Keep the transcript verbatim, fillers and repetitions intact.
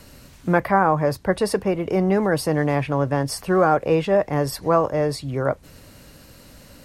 Macau has participated in numerous international events throughout Asia as well as Europe.